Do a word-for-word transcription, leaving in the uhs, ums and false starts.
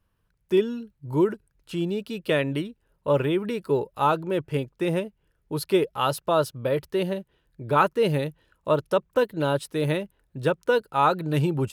तिल, गुड़, चीनी की कैंडी और रेवड़ी को आग में फेंकते हैं, उसके आसपास बैठते हैं, गाते हैं और तब तक नाचते हैं जब तक आग नहीं बुझती।